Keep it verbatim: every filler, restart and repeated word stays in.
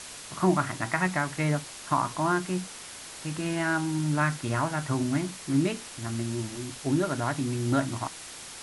Không phải là các hát karaoke đâu, họ có cái cái cái um, loa kéo, loa thùng ấy, mình mix là mình uống nước ở đó thì mình mượn của họ.